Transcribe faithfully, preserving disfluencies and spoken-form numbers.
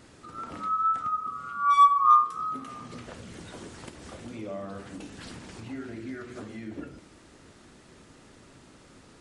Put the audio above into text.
We are here to hear from you.